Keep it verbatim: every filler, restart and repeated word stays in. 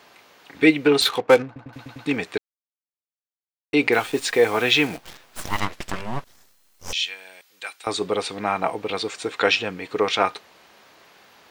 byť byl schopen i grafického režimu. Že data zobrazovaná na obrazovce v každém mikrořádku